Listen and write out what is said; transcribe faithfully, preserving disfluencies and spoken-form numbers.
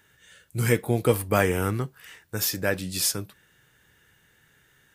no recôncavo baiano, na cidade de Santo